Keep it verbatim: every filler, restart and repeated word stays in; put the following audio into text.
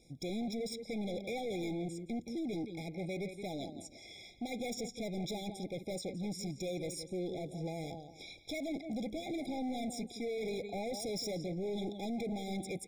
dangerous criminal aliens, including aggravated felons. My guest is Kevin Johnson, a professor at U C Davis School of Law. Kevin, the Department of Homeland Security also said the ruling undermines its